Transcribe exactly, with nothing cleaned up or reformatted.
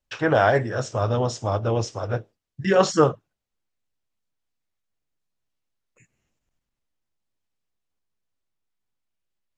مشكلة عادي، اسمع ده واسمع ده واسمع ده. دي اصلا.